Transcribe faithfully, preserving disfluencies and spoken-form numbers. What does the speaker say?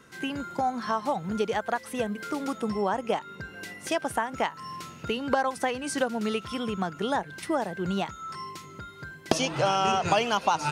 tim Kong Ha Hong menjadi atraksi yang ditunggu-tunggu warga. Siapa sangka, tim barongsai ini sudah memiliki lima gelar juara dunia. Musik uh, paling nafas,